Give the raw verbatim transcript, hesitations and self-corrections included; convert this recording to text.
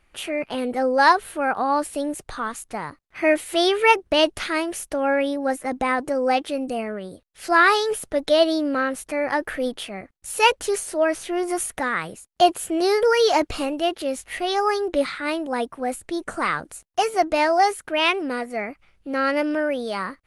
and a love for all things pasta. Her favorite bedtime story was about the legendary flying spaghetti monster, a creature said to soar through the skies. Its noodly appendages trailing behind like wispy clouds. Isabella's grandmother, Nonna Maria,